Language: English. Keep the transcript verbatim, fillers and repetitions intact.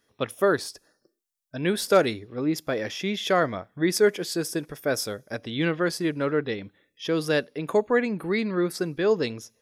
But first, a new study released by Ashish Sharma, Research Assistant Professor at the University of Notre Dame, shows that incorporating green roofs in buildings